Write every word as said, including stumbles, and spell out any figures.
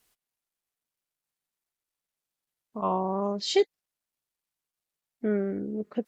아, 시, 음, 그,